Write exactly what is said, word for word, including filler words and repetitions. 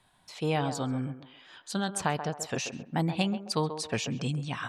Sphäre, so, ein, so eine Zeit dazwischen. Man hängt so zwischen den Jahren.